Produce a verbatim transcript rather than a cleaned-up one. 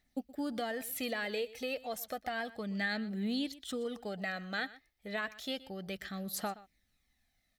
उक्कुदल शिलालेखले अस्पतालको नाम वीर चोलको नाममा राखिएको देखाउँछ।